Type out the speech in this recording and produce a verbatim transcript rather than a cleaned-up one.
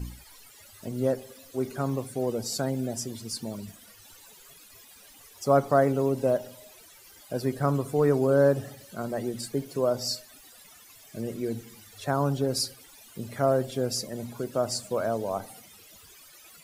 And yet we come before the same message this morning. So I pray, Lord, that as we come before your word, um, that you would speak to us and that you would challenge us, encourage us, and equip us for our life.